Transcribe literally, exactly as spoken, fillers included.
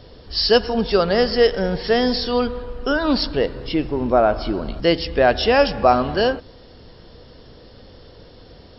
să funcționeze în sensul înspre circumvalațiunii. Deci pe aceeași bandă